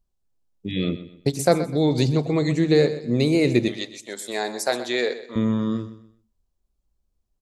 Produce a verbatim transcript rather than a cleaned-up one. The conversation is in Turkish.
Hımm. Peki sen bu zihin okuma gücüyle neyi elde edebileceğini düşünüyorsun? Yani sence, ımm